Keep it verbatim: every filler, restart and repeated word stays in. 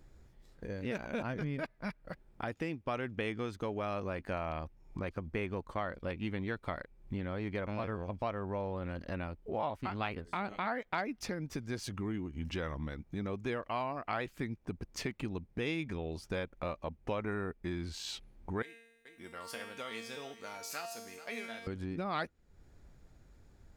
Yeah, yeah. I mean, I think buttered bagels go well like a like a bagel cart, like even your cart. You know, you get a butter a butter roll and a and a well, I, like I, I I tend to disagree with you, gentlemen. You know, there are I think the particular bagels that uh, a butter is great. You know, no, I.